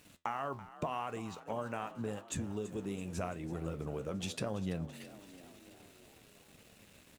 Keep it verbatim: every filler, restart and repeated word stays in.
our bodies are not meant to live with the anxiety we're living with. I'm just telling you.